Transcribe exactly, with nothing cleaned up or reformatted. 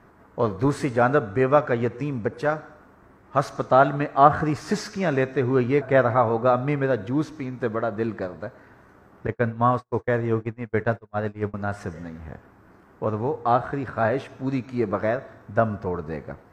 और दूसरी जानब बेवा का यतीम बच्चा हस्पताल में आखिरी सिसकियां लेते हुए ये कह रहा होगा, अम्मी मेरा जूस पीने बड़ा दिल करता है, लेकिन माँ उसको कह रही होगी नहीं बेटा तुम्हारे लिए मुनासिब नहीं है, और वो आखिरी ख्वाहिश पूरी किए बगैर दम तोड़ देगा।